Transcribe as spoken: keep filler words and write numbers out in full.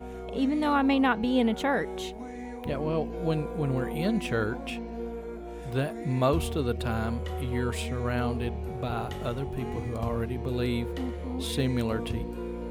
even though I may not be in a church. Yeah, well, when, when we're in church, that most of the time you're surrounded by other people who already believe mm-hmm. similar to you.